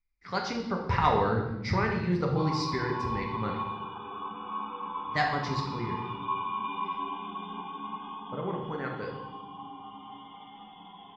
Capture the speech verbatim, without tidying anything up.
clutching for power, trying to use the Holy Spirit to make money. That much is clear. But I want to point out that